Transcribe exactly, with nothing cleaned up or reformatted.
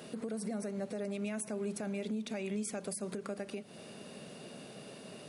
typu rozwiązań na terenie miasta. Ulica Miernicza i Lisa to są tylko takie